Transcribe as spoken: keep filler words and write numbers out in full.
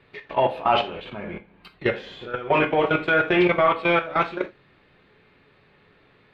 of Azure maybe. Yes, uh, one important uh, thing about uh, Azure